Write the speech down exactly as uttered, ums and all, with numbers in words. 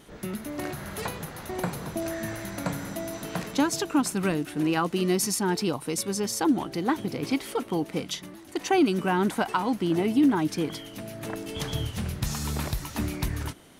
Just across the road from the Albino Society office was a somewhat dilapidated football pitch, the training ground for Albino United.